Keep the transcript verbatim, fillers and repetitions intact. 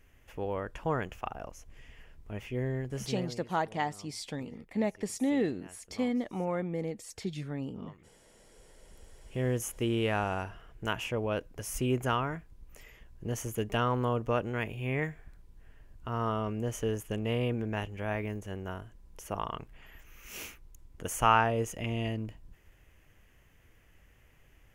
for torrent files. But if you're this change the podcast you stream, connect the snooze, ten more minutes to dream. Um, here's the uh not sure what the seeds are, and this is the download button right here. Um this is the name, Imagine Dragons, and the song, the size, and